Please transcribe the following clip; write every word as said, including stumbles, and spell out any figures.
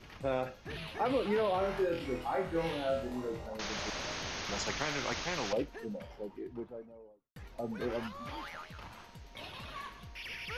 Uh, I'm, you know, honestly, that's good. I don't have any like kind of unless I kind of, I kind of like too much, like it, which I know, like, I'm, I'm